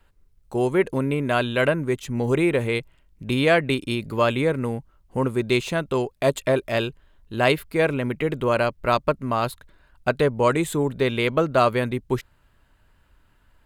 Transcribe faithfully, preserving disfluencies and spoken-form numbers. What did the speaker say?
Covid ਉੱਨੀ ਨਾਲ ਲੜਨ ਵਿੱਚ ਮੋਹਰੀ ਰਹੇ ਡੀਆਰਡੀਈ, ਗਵਾਲੀਅਰ ਨੂੰ ਹੁਣ ਵਿਦੇਸ਼ਾਂ ਤੋਂ ਐੱਚਐੱਲਐੱਲ ਲਾਈਫ਼ਕੇਅਰ ਲਿਮਿਟਿਡ ਦੁਆਰਾ ਪ੍ਰਾਪਤ ਮਾਸਕ ਅਤੇ ਬਾਡੀ ਸੂਟ ਦੇ ਲੇਬਲ ਦਾਅਵਿਆਂ ਦੀ ਪੁਸ਼ਟੀ